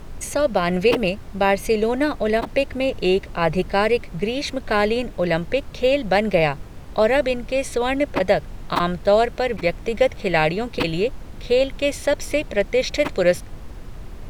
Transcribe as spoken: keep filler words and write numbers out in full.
सौ बानवे में बार्सिलोना ओलंपिक में एक आधिकारिक ग्रीष्मकालीन ओलंपिक खेल बन गया और अब इनके स्वर्ण पदक आमतौर पर व्यक्तिगत खिलाड़ियों के लिए खेल के सबसे प्रतिष्ठित पुरस्कार